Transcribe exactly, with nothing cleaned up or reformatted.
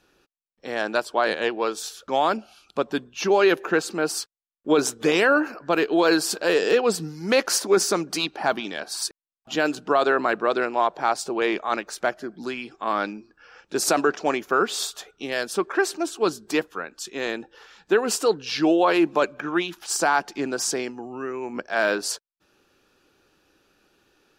And that's why it was gone. But the joy of Christmas was there, but it was it was mixed with some deep heaviness. Jen's brother, my brother-in-law, passed away unexpectedly on December twenty-first. And so Christmas was different. And there was still joy, but grief sat in the same room as